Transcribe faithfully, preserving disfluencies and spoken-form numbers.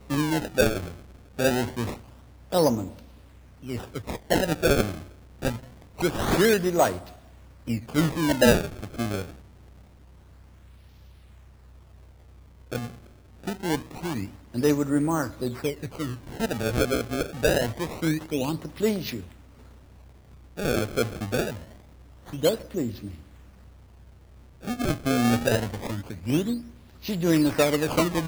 in this verb, there is this element, this extended verb, that just pure delight in pleasing the verb, the two words. And people would see, and they would remark, they'd say, it's incredible that the bird just seems to want to please you. Oh, it's a bird. She does please me. She's not doing this out of a sense of duty. She's doing this out of a sense of